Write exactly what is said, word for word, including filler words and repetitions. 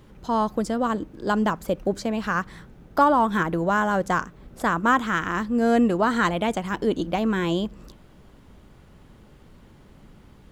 พอคุณชัชวาลลำดับเสร็จปุ๊บใช่ไหมคะก็ลองหาดูว่าเราจะสามารถหาเงินหรือว่าหารายได้จากทางอื่นอีกได้ไหม